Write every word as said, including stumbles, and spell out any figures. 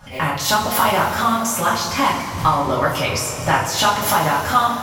At shopify.com slash tech, all lowercase. That's shopify.com